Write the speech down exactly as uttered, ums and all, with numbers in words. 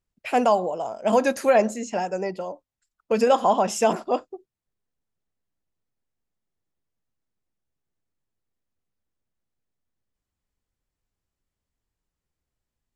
看到我了，然后就突然记起来的那种，我觉得好好笑。